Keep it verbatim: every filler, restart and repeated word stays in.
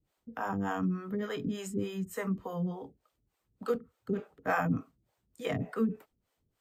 um, really easy, simple, good, good, um, yeah, good